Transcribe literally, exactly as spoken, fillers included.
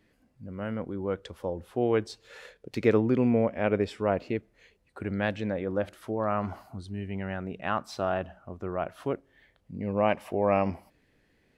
In a moment we work to fold forwards, but to get a little more out of this right hip, you could imagine that your left forearm was moving around the outside of the right foot, and your right forearm